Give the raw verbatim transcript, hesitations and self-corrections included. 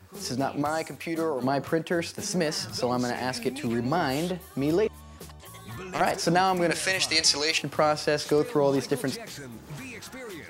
This is not my computer or my printer, it's the Smith's, so I'm going to ask it to remind me later. All right, so now I'm going to finish the installation process, go through all these different...